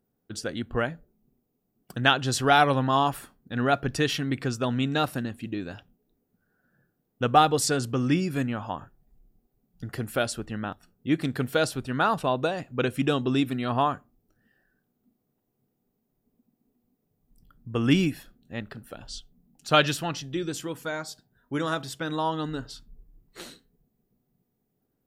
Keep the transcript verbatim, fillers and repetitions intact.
words that you pray and not just rattle them off in repetition, because they'll mean nothing if you do that. The Bible says, believe in your heart and confess with your mouth. You can confess with your mouth all day, but if you don't believe in your heart, believe and confess. So I just want you to do this real fast. We don't have to spend long on this.